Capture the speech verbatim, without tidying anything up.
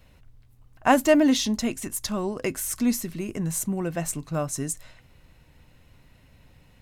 As demolition takes its toll exclusively in the smaller vessel classes,